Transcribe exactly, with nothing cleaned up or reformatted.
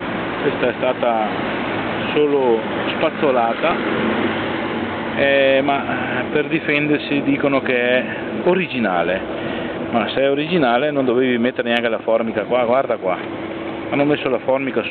Questa è stata solo spazzolata, eh, ma per difendersi dicono che è originale. Ma se è originale non dovevi mettere neanche la formica qua, guarda qua, hanno messo la formica